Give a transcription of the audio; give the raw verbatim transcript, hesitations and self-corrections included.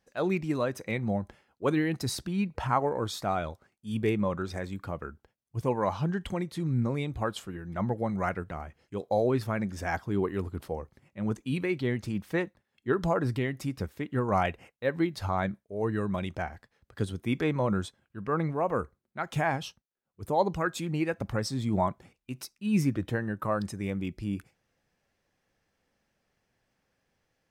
L E D lights, and more. Whether you're into speed, power, or style, eBay Motors has you covered. With over one hundred twenty-two million parts for your number one ride or die, you'll always find exactly what you're looking for. And with eBay Guaranteed Fit, your part is guaranteed to fit your ride every time or your money back. Because with eBay Motors, you're burning rubber, not cash. With all the parts you need at the prices you want, it's easy to turn your car into the M V P.